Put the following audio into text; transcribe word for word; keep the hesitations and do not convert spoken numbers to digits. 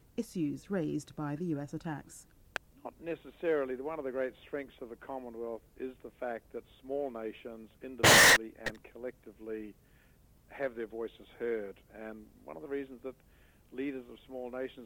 issues raised by the U S attacks. Not necessarily. One of the great strengths of the Commonwealth is the fact that small nations, individually and collectively, have their voices heard. And one of the reasons that leaders of small nations